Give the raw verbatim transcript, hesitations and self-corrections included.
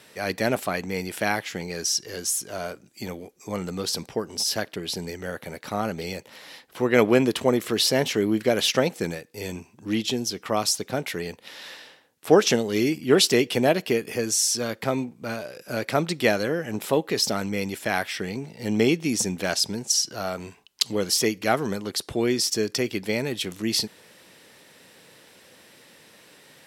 identified manufacturing as, as uh, you know, one of the most important sectors in the American economy. And if we're going to win the twenty-first century, we've got to strengthen it in regions across the country. And fortunately, your state, Connecticut, has uh, come uh, uh, come together and focused on manufacturing and made these investments um, where the state government looks poised to take advantage of recent